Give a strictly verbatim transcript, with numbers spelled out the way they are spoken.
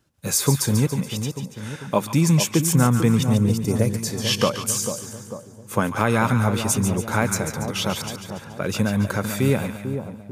Es funktioniert nicht. Auf diesen Spitznamen bin ich nämlich direkt stolz. Vor ein paar Jahren habe ich es in die Lokalzeitung geschafft, weil ich in einem Café ein